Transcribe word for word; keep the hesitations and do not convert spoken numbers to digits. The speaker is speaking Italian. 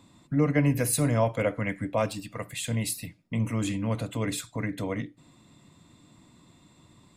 L'organizzazione opera con equipaggi di professionisti, inclusi nuotatori soccorritori.